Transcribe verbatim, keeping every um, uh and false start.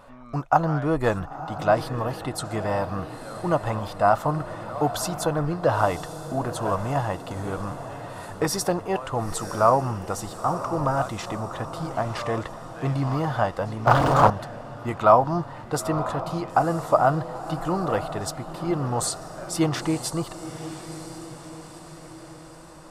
und allen Bürgern die gleichen Rechte zu gewähren, unabhängig davon, ob sie zu einer Minderheit oder zur Mehrheit gehören. Es ist ein Irrtum zu glauben, dass sich automatisch Demokratie einstellt, wenn die Mehrheit an die Macht kommt. Wir glauben, dass Demokratie allen voran die Grundrechte respektieren muss. Sie entsteht nicht